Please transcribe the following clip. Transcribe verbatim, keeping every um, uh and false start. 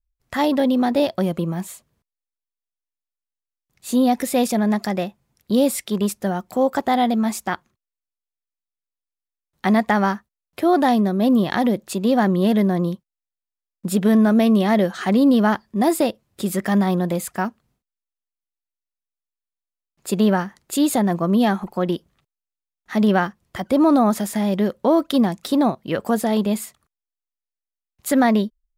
態度にまで及びます。新約聖書の中でイエス・キリストはこう語られました。あなたは兄弟の目にある塵は見えるのに、自分の目にある針にはなぜ気づかないのですか？塵は小さなゴミや埃、針は建物を支える大きな木の横材です。つまり、